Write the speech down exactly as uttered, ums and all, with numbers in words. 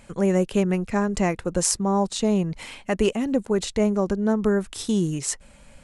They came in contact with a small chain, at the end of which dangled a number of keys.